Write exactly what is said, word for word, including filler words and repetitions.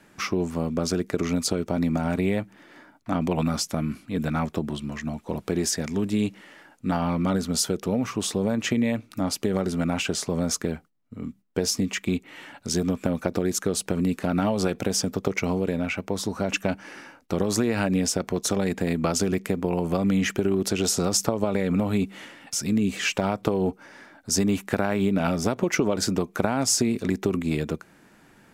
v Bazilike Ružencovej Panny Márie. No a bolo nás tam jeden autobus, možno okolo päťdesiat ľudí. No a mali sme svätú omšu v slovenčine, no a spievali sme naše slovenské pesničky z jednotného katolíckeho spevníka. Naozaj presne toto, čo hovorí naša poslucháčka, to rozliehanie sa po celej tej bazilike bolo veľmi inšpirujúce, že sa zastavovali aj mnohí z iných štátov, z iných krajín a započúvali si do krásy liturgie, do